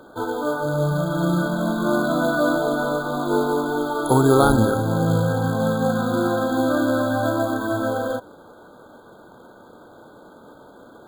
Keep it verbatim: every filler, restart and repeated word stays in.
Auriolandia.